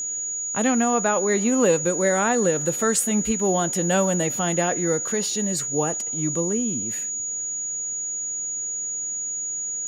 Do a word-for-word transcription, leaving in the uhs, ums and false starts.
I don't know about where you live, but where I live, the first thing people want to know when they find out you're a Christian is what you believe.